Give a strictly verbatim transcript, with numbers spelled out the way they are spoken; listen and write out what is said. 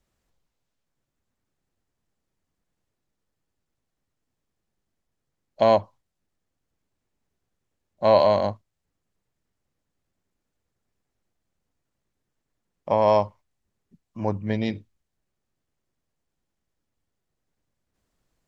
اه اه اه اه اه مدمنين.